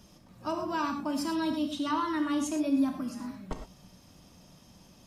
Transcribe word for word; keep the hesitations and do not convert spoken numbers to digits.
ओ बाबा पैसा नहीं के खियावा ना, माई से ले लिया पैसा।